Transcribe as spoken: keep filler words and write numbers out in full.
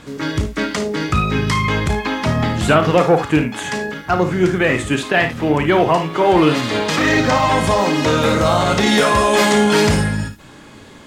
Zaterdagochtend, elf uur geweest, dus tijd voor Johan Kolen. Ik hou van de radio.